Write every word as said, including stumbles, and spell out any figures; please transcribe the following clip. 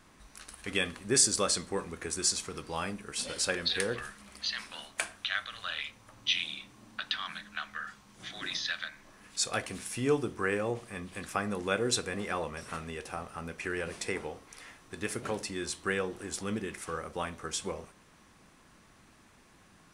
Again, this is less important because this is for the blind or sight impaired. Symbol, capital A, G, atomic number, forty-seven. So I can feel the braille and, and find the letters of any element on the, on the periodic table. The difficulty is braille is limited for a blind person. Well,